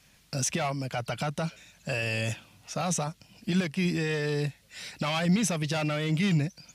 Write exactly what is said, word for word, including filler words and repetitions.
nasikia wamekatakata. Eh, sasa ile ki, eh, na wahimiza vijana wengine